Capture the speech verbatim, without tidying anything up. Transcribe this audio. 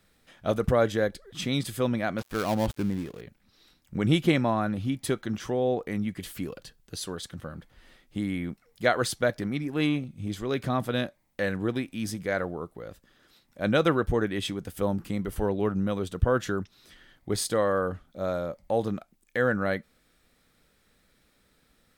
of the project changed the filming atmosphere almost immediately. When he came on, he took control and you could feel it, the source confirmed. He got respect immediately. He's really confident and really easy guy to work with. Another reported issue with the film came before Lord and Miller's departure, with star uh, Alden Ehrenreich